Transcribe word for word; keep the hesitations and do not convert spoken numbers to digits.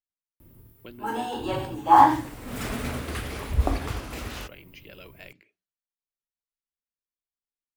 When the strange yellow egg.